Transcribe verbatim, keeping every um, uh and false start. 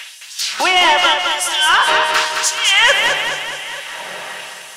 We have a